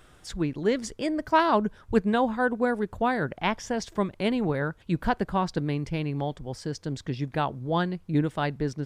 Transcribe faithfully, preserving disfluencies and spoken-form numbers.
Suite lives in the cloud with no hardware required, accessed from anywhere. You cut the cost of maintaining multiple systems because you've got one unified business